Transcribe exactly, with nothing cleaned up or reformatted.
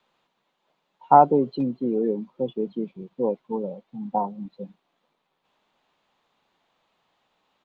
他对竞技游泳科学技术做出了重大贡献。